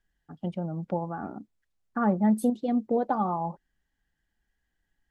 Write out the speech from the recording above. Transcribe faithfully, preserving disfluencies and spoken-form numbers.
马上就能播完了。它好像今天播到